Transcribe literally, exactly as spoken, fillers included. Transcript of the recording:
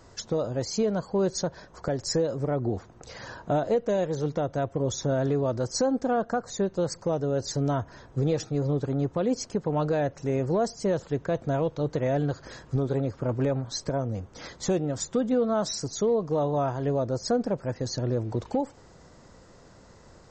что Россия находится в кольце врагов. Это результаты опроса Левада-центра. Как все это складывается на внешней и внутренней политике? Помогает ли власти отвлекать народ от реальных внутренних проблем страны? Сегодня в студии у нас социолог, глава Левада-центра, профессор Лев Гудков.